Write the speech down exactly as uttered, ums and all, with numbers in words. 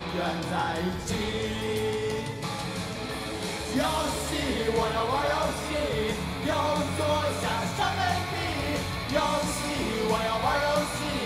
愿在一起。游戏，我要玩游戏，又坐下上 A P。游戏，我要玩游戏。